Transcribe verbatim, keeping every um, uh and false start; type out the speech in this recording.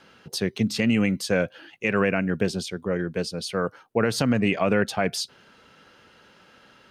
to continuing to iterate on your business or grow your business? Or what are some of the other types